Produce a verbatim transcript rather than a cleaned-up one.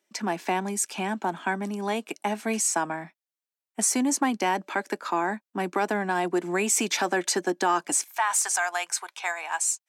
to my family's camp on Harmony Lake every summer. As soon as my dad parked the car, my brother and I would race each other to the dock as fast as our legs would carry us.